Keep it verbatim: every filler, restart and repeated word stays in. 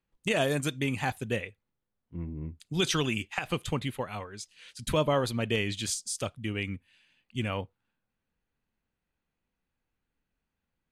Yeah, it ends up being half the day. Mm-hmm. Literally half of twenty-four hours. So twelve hours of my day is just stuck doing, you know,